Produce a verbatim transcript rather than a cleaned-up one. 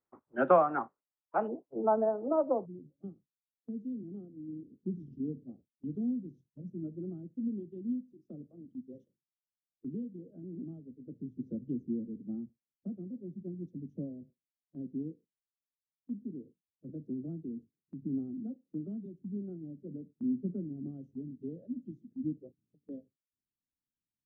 那到那，他那那那倒不，嗯，在这里呢，你这是主要的，也都是还是那个嘛，这里面的你至少帮几点，这个俺那个这个都是小点学的吧，他当时公司讲的什么说，哎，这一部的，这个中专的，就是呢，那中专的就是呢，这个你这个呢嘛，学的，俺就是这个。